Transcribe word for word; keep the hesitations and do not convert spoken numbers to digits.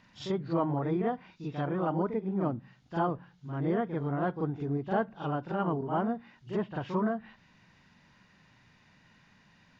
Cec Joan Moreira i carrer Lamote Quignon, tal manera que donarà continuïtat a la trama urbana d'esta zona